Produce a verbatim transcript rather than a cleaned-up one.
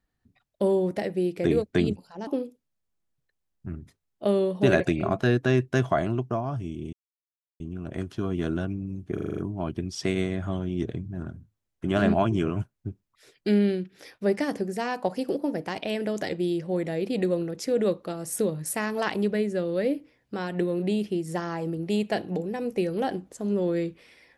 Ừ, tại vì cái đường tiền đi tiền nó khá là ừ. ờ Với hồi lại từ đấy. nhỏ tới tới tới khoảng lúc đó thì, thì như là em chưa bao giờ lên kiểu ngồi trên xe hơi gì vậy nên là tôi nhớ là em ói nhiều lắm. Ừ, với cả thực ra có khi cũng không phải tại em đâu, tại vì hồi đấy thì đường nó chưa được ờ, sửa sang lại như bây giờ ấy, mà đường đi thì dài, mình đi tận bốn năm tiếng lận, xong rồi